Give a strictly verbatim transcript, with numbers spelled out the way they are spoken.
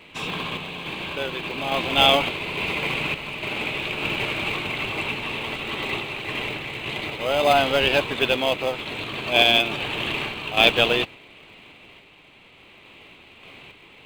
thirty-two miles an hour. Well, I am very happy with the motor, and I believe